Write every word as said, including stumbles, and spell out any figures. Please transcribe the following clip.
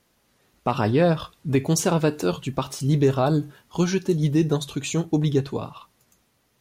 Par ailleurs, des conservateurs du Parti libéral rejetaient l'idée d'instruction obligatoire.